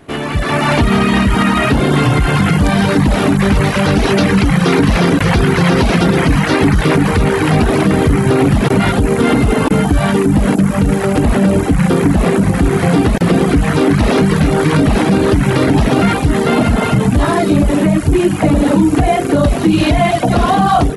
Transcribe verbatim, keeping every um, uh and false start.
Nadie resiste un beso directo.